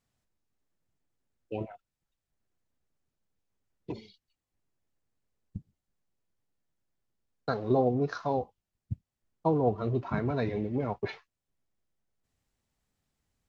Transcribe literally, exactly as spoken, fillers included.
Una.หนังโรงนี่เข้าเข้าโรงครั้งสุดท้ายเมื่อไหร่ยังนึกไม่ออกเลย